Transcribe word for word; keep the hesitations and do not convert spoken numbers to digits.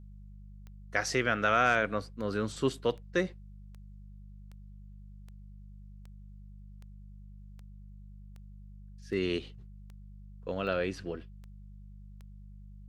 Casi me andaba, nos, nos dio un sustote. Sí, como la béisbol.